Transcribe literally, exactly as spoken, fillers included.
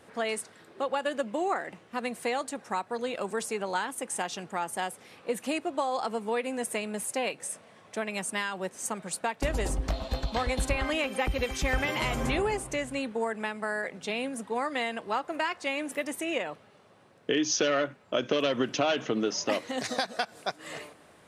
placed, but whether the board, having failed to properly oversee the last succession process, is capable of avoiding the same mistakes. Joining us now with some perspective is Morgan Stanley Executive Chairman and newest Disney board member, James Gorman. Welcome back, James. Good to see you. Hey, Sarah. I thought I retired from this stuff.